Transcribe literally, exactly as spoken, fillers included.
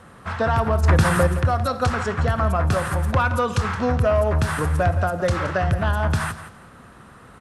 After Hours che non mi ricordo come si chiama, ma dopo guardo su Google Roberta Dei Verdena.